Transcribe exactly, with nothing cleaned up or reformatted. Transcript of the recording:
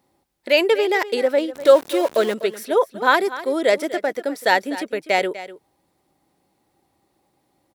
రెండువేల ఇరవై టోక్యో ఒలింపిక్స్లో భారత్కు రజత పతకం సాధించి పెట్టారు.